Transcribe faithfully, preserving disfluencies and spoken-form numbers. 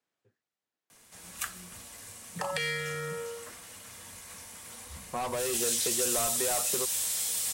हाँ भाई, जल्द से जल्द आप भी आपसे